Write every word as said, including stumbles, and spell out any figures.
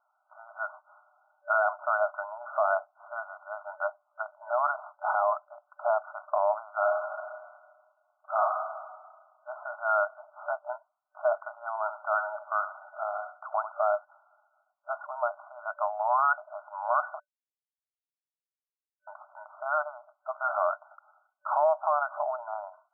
I'm sorry, after Nephi, here's the vision that, that notice how it captures all these, uh, uh, this is, uh, the second chapter healing starting at verse, uh, twenty-five. Thus we might see that the Lord is merciful and sincerity of their hearts. Call upon his holy name.